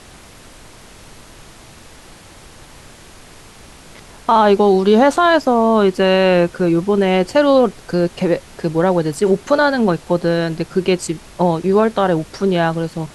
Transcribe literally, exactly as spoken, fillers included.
아, 이거 우리 회사에서 이제 그 요번에 새로 그 계획, 그 뭐라고 해야 되지? 오픈하는 거 있거든. 근데 그게 집, 어, 유월 달에 오픈이야. 그래서